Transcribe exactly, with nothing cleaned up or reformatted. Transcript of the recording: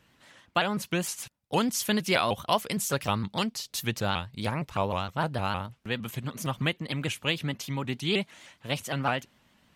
bei uns bist. Uns findet ihr auch auf Instagram und Twitter, Young Power Radar. Wir befinden uns noch mitten im Gespräch mit Timo Didier, Rechtsanwalt